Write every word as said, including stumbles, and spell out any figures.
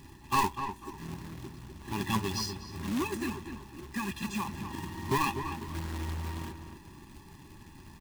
Oh, oh. Got a compass. I'm losing! Gotta catch up. Right.